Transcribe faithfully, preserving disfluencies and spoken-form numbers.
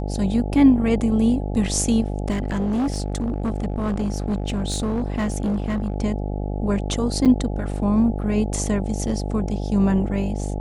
So you can readily perceive that at least two of the bodies which your soul has inhabited were chosen to perform great services for the human race.